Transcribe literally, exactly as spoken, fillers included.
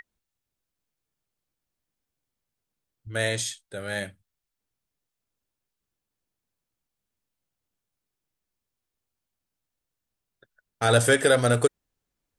ماشي تمام. على فكرة ما انا كنت